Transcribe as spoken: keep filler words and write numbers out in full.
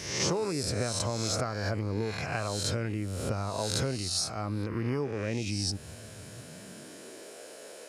Surely it's about time we started having a look at alternative, uh, alternative um, renewable energies.